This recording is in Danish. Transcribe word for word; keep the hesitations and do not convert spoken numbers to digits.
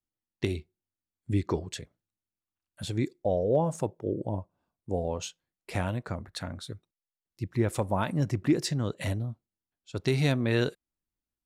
det, vi er gode til. Altså vi overforbruger vores kernekompetence. De bliver forvrænget, de bliver til noget andet. Så det her med